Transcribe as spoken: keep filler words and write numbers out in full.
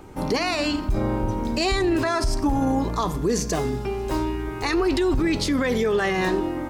Day in the School of Wisdom. And we do greet you, Radio Land.